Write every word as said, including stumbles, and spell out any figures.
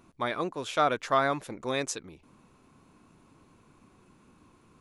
My uncle shot a triumphant glance at me.